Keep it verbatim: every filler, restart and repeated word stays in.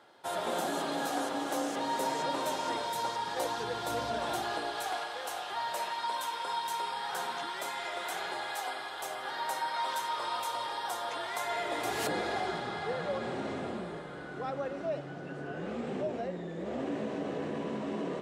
Why, what is it?